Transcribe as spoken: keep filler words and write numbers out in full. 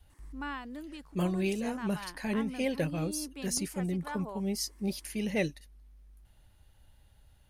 Manuela macht keinen Hehl daraus, dass sie von dem Kompromiss nicht viel hält.